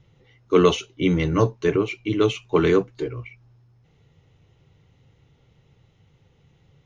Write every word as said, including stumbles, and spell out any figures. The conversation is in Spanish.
con los himenópteros y los coleópteros.